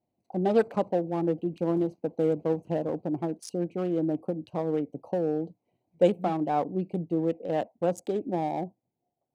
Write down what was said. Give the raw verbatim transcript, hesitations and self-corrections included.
Another couple wanted to join us, but they had both had open heart surgery and they couldn't tolerate the cold. They found out we could do it at Westgate Mall.